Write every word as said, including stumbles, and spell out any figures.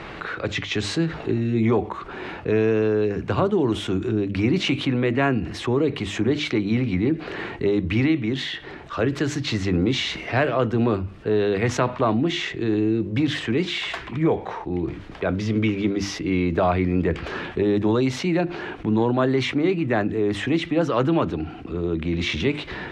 açıkçası e, yok. E, daha doğrusu e, geri çekilmeden sonraki süreçle ilgili e, birebir haritası çizilmiş, her adımı e, hesaplanmış e, bir süreç yok. Yani bizim bilgimiz e, dahilinde. E, dolayısıyla bu normalleşmeye giden e, süreç biraz adım adım e, gelişecek.